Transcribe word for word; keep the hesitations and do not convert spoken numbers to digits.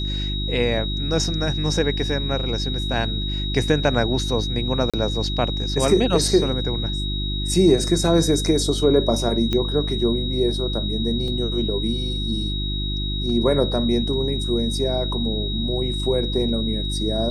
eh, no es una, no se ve que sean unas relaciones tan, que estén tan a gustos ninguna de las dos partes, es o que, al menos es que, solamente una. Sí, es que sabes, es que eso suele pasar, y yo creo que yo viví eso también de niño y lo vi, y, y bueno, también tuve una influencia como muy fuerte en la universidad